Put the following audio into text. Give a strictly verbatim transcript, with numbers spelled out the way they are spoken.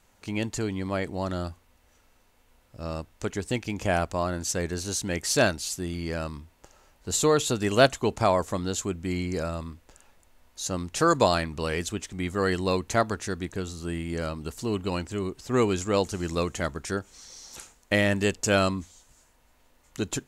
looking into, and you might want to uh, put your thinking cap on and say, does this make sense? The um, the source of the electrical power from this would be um, some turbine blades, which can be very low temperature because the um, the fluid going through through is relatively low temperature, and it um, the t